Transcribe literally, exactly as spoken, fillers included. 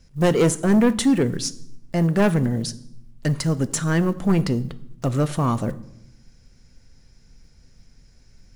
but is under tutors and governors until the time appointed of the Father.